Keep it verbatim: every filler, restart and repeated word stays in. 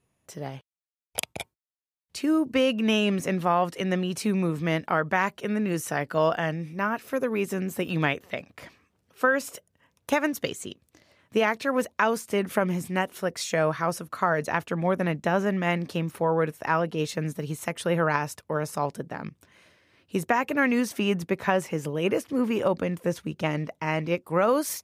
today. Two big names involved in the Me Too movement are back in the news cycle, and not for the reasons that you might think. First, Kevin Spacey. The actor was ousted from his Netflix show House of Cards after more than a dozen men came forward with allegations that he sexually harassed or assaulted them. He's back in our news feeds because his latest movie opened this weekend, and it grossed